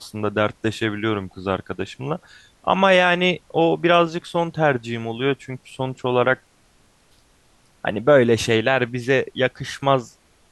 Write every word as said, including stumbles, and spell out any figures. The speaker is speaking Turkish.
aslında dertleşebiliyorum kız arkadaşımla. Ama yani o birazcık son tercihim oluyor. Çünkü sonuç olarak hani böyle şeyler bize yakışmaz